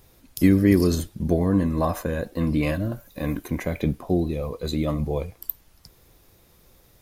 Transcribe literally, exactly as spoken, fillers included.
Uvry was born in Lafayette, Indiana, and contracted polio as a young boy.